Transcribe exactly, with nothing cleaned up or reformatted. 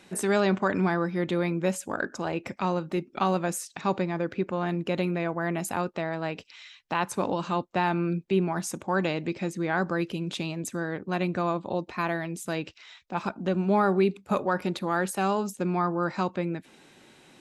It's really important why we're here doing this work, like all of the, all of us helping other people and getting the awareness out there. Like that's what will help them be more supported, because we are breaking chains. We're letting go of old patterns. Like the, the more we put work into ourselves, the more we're helping the